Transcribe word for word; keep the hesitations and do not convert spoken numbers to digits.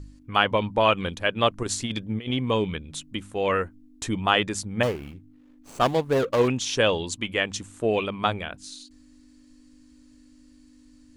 My bombardment had not proceeded many moments before, to my dismay, some of their own shells began to fall among us.